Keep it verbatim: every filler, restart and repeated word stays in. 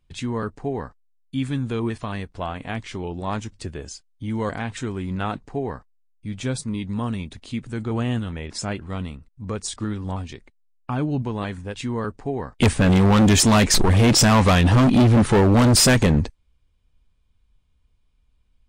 that you are poor. Even though if I apply actual logic to this, you are actually not poor. You just need money to keep the GoAnimate site running. But screw logic. I will believe that you are poor. If anyone dislikes or hates Alvin Ho even for one second,